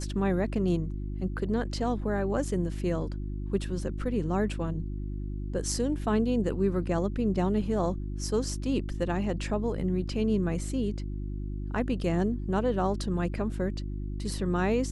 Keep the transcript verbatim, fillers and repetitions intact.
lost my reckoning and could not tell where I was in the field, which was a pretty large one. But soon finding that we were galloping down a hill so steep that I had trouble in retaining my seat, I began, not at all to my comfort, to surmise